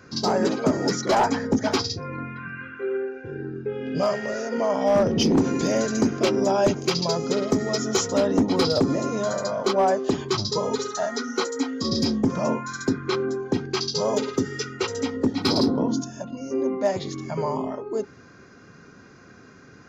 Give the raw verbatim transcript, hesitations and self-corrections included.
Fire, oh, Scott, Scott. Mama in my heart, true petty for life. If my girl was a slutty, would have made her a wife. Boast at me, boast, boast. My bro stabbed me in the back, she stabbed my heart with